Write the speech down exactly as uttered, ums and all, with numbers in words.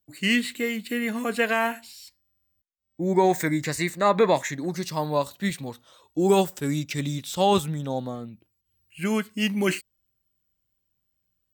کیست که اینجوری حاضق است؟ او را فری کثیف نه ببخشید، او که چند وقت پیش مرد. او را فری کلید ساز می نامند. زود این مشکل